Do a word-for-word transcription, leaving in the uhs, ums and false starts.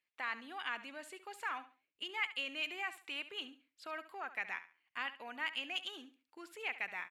ᱛᱟᱱᱤᱭᱚ ᱟᱹᱫᱤᱵᱟᱹᱥᱤ ᱠᱚ ᱥᱟᱶ ᱤᱧᱟᱹᱜ ᱮᱱᱮᱡ ᱨᱮᱭᱟᱜ ᱥᱴᱮᱯ ᱤᱧ ᱥᱚᱲᱠᱚ ᱟᱠᱟᱫᱟ ᱟᱨ ᱚᱱᱟ ᱮᱱᱮᱡ ᱤᱧ ᱠᱩᱥᱤ ᱟᱠᱟᱫᱟ ᱾